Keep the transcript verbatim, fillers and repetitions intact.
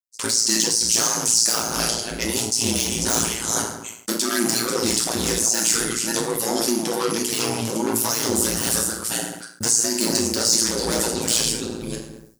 Prestigious John Scott in eighteen eighty-nine, huh? During the early twentieth century, the revolving door became more vital than ever. The Second Industrial Revolution